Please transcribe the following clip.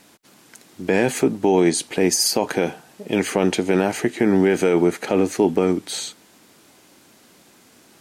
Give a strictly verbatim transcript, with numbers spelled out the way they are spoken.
Barefoot boys play soccer in front of an African river with colorful boats.